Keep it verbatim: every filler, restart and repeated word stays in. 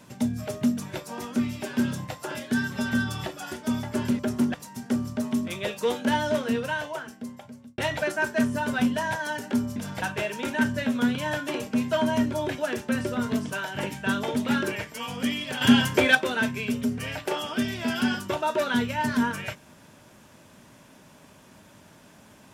En el condado de Broward ya empezaste a bailar, la terminaste en Miami y todo el mundo empezó a gozar esta bomba. Mira por aquí, bomba por allá.